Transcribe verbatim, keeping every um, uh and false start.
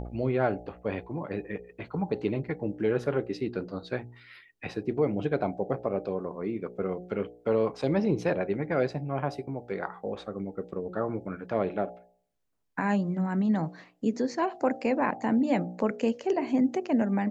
muy altos, pues es como, es, es- es como que tienen que cumplir ese requisito. Entonces, ese tipo de música tampoco es para todos los oídos, pero, pero, pero séme sincera, dime que a veces no es así como pegajosa, como que provoca como ponerte a bailar. Ay, no, a mí no. ¿Y tú sabes por qué va? También, porque es que la gente que normalmente